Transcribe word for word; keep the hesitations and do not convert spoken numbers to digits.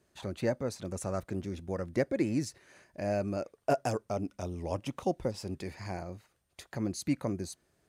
Chairperson of the South African Jewish Board of Deputies, um, a, a, a logical person to have to come and speak on this